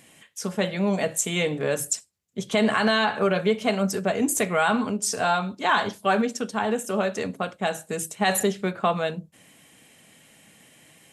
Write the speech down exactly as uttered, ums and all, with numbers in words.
zur Verjüngung erzählen wirst. Ich kenne Anna oder wir kennen uns über Instagram und ähm, ja, ich freue mich total, dass du heute im Podcast bist. Herzlich willkommen.